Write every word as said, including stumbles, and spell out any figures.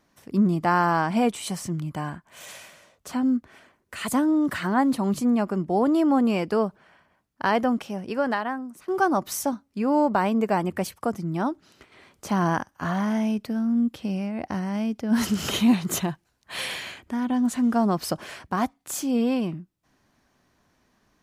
입니다. 해주셨습니다. 참 가장 강한 정신력은 뭐니 뭐니 해도 I don't care. 이거 나랑 상관없어. 요 마인드가 아닐까 싶거든요. 자, I don't care. I don't care. 자, 나랑 상관없어. 마치